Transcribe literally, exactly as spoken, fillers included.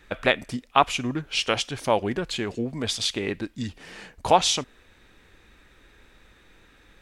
er blandt de absolutte største favoritter til Europamesterskabet i cross, som